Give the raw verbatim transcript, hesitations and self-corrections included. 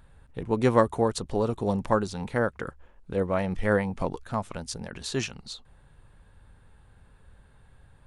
It will give our courts a political and partisan character, thereby impairing public confidence in their decisions.